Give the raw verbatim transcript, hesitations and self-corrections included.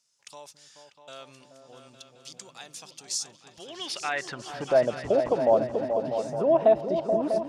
drauf. Ähm, und wie du einfach durch so Bonus-Items für deine Pokémon, die so heftig boosten,